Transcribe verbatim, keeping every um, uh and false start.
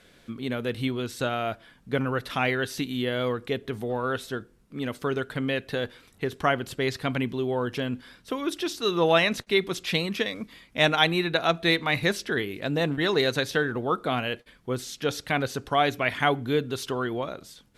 you know, that he was uh, going to retire as C E O or get divorced or, you know, further commit to his private space company, Blue Origin. So it was just the, the landscape was changing, and I needed to update my history. And then really, as I started to work on it, was just kind of surprised by how good the story was.